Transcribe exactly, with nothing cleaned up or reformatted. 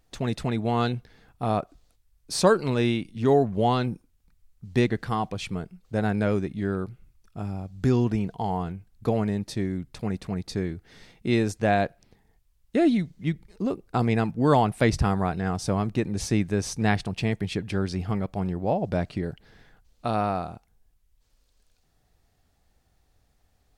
twenty twenty-one. Uh, certainly, your one big accomplishment that I know that you're uh, building on going into twenty twenty-two is that, yeah, you you look. I mean, I'm, we're on FaceTime right now, so I'm getting to see this national championship jersey hung up on your wall back here. Uh,